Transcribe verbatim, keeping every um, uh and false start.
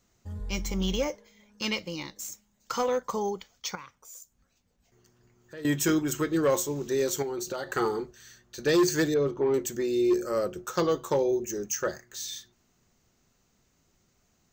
intermediate, and advanced. Color code tracks. Hey YouTube, it's Whitney Russell with D S horns dot com. Today's video is going to be uh, to color code your tracks.